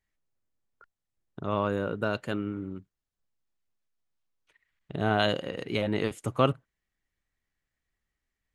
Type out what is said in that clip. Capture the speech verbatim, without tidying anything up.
اه يا- ده كان آه، يعني افتكرت